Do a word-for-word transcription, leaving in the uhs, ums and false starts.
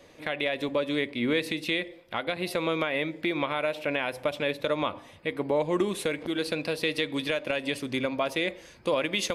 ખાડી આજુબાજુ એક યુએસી છે। આગાહી સમયમાં એમપી, મહારાષ્ટ્ર અને આસપાસના વિસ્તારોમાં એક બહોળું સર્ક્યુલેશન થશે, જે ગુજરાત રાજ્ય સુધી લંબાશે। તો અરબી